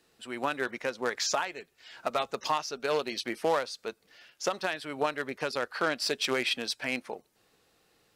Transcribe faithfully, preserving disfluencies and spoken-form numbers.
We wonder because we're excited about the possibilities before us, but sometimes we wonder because our current situation is painful.